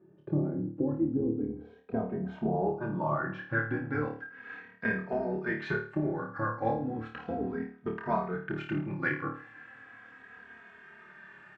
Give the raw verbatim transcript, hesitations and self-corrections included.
time, forty buildings, counting small and large, have been built, and all except four are almost wholly the product of student labor.